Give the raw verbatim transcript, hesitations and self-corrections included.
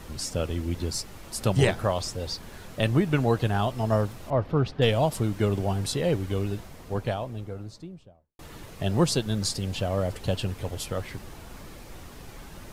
study. We just stumbled yeah. across this. And we'd been working out, and on our, our first day off, we would go to the Y M C A. We'd go to the work out and then go to the steam shower. And we're sitting in the steam shower after catching a couple structure